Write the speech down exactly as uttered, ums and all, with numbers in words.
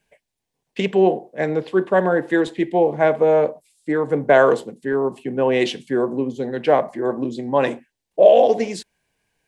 people, and the three primary fears people have a fear of embarrassment, fear of humiliation, fear of losing their job, fear of losing money. All these